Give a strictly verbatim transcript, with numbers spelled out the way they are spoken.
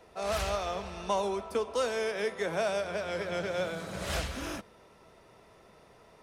أما وتطيقها